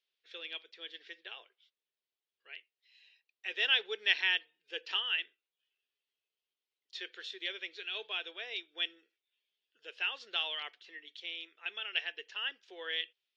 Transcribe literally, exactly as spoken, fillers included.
filling up with two hundred fifty dollars, right? And then I wouldn't have had the time to pursue the other things. And oh, by the way, when the one thousand dollars opportunity came, I might not have had the time for it